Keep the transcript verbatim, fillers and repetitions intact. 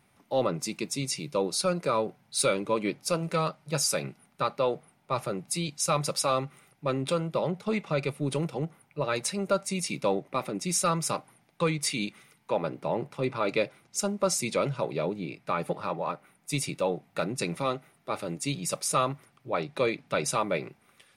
柯文哲嘅支持度相較上個月增加一成，達到百分之三十三。民進黨推派嘅副總統賴清德支持度百分之三十，居次。國民黨推派嘅新北市長侯友宜大幅下滑，支持度僅剩翻百分之二十三，位居第三名。